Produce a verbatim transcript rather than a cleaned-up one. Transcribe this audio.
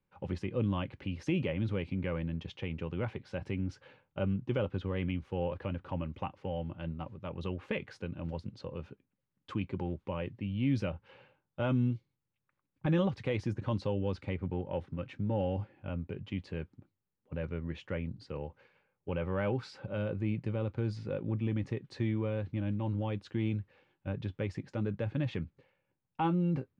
Obviously, unlike P C games where you can go in and just change all the graphics settings, um, developers were aiming for a kind of common platform, and that that was all fixed and, and wasn't sort of tweakable by the user. Um, and in a lot of cases, the console was capable of much more, um, but due to whatever restraints or whatever else, uh, the developers uh, would limit it to uh, you know non-widescreen, uh, just basic standard definition. And